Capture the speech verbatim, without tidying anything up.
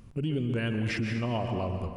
But even then we should not love them.